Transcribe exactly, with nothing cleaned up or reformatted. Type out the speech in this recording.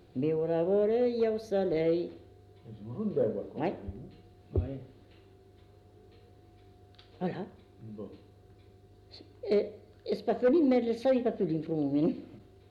Miêu ra bơ đấy yêu sa lệ. Mấy? Mấy? Voilà. Bon. È, è spazzolino, me le sai spazzolino per un momento.